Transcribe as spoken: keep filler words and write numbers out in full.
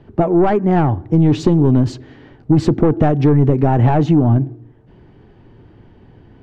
But right now, in your singleness, we support that journey that God has you on.